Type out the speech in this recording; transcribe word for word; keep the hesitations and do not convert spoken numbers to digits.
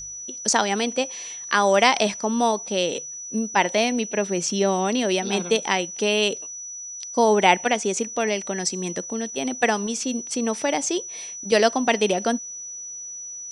O sea, obviamente ahora es como que parte de mi profesión y obviamente claro. hay que cobrar, por así decir, por el conocimiento que uno tiene, pero a mí si, si no fuera así, yo lo compartiría con